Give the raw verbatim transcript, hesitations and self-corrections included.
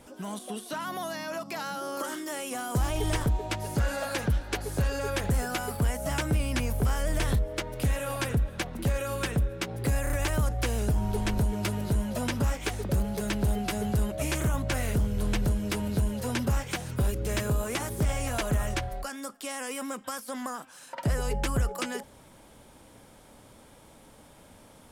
Nos usamos de bloqueador. Cuando ella baila, se le ve, se le ve. Debajo esa minifalda. Quiero ver, quiero ver que rebote. Dum, dum, dum, dum, dum, dum, bye. Dum, dum, dum, dum, dum. Y rompe. Dum, dum, dum, dum, dum, dum, bye. Hoy te voy a hacer llorar. Cuando quiero yo me paso más. Te doy duro con el